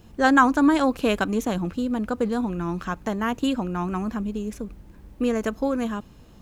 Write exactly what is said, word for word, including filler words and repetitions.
แล้วน้องจะไม่โอเคกับนิสัยของพี่มันก็เป็นเรื่องของน้องครับแต่หน้าที่ของน้องน้องต้องทำให้ดีที่สุดมีอะไรจะพูดไหมครับ